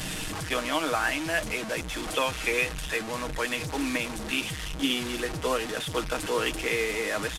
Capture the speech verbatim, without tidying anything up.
informazioni online e dai tutor che seguono poi nei commenti i lettori, gli ascoltatori che avessero